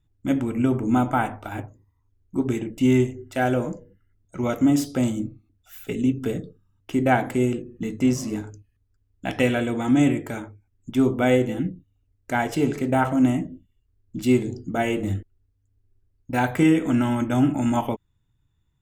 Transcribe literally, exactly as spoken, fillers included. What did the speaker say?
me but lobo mapat pat gubedo tye calo rwot me Spain Felipe ki dok ki Letizia latelo lobo America Joe Biden kacel ki dakone Jill Biden dok ki onongo dong omoko